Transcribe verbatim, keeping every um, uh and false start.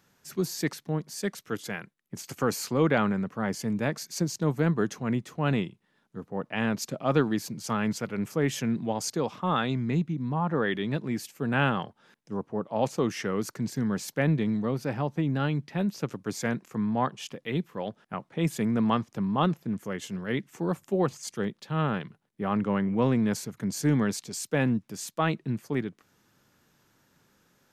This was six point six percent. It's the first slowdown in the price index since November twenty twenty. The report adds to other recent signs that inflation, while still high, may be moderating, at least for now. The report also shows consumer spending rose a healthy nine-tenths of a percent from March to April, outpacing the month-to-month inflation rate for a fourth straight time. The ongoing willingness of consumers to spend despite inflated